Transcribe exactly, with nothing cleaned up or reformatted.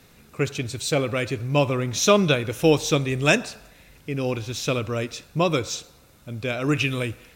Christians have celebrated Mothering Sunday, the fourth Sunday in Lent, in order to celebrate mothers. And uh, originally